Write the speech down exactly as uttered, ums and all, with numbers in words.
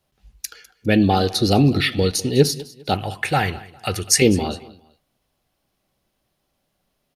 Wenn mal zusammengeschmolzen ist, dann auch klein, also zehnmal.